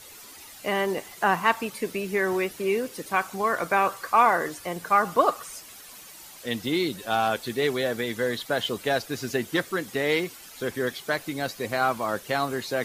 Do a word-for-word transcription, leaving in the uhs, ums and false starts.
and uh, happy to be here with you to talk more about cars and car books. Indeed. Uh, today we have a very special guest. This is a different day, so if you're expecting us to have our calendar section